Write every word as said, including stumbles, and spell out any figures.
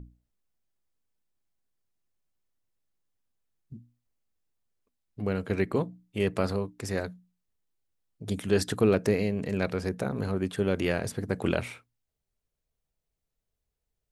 Bueno, qué rico. Y de paso que sea, que incluyas chocolate en, en la receta, mejor dicho, lo haría espectacular.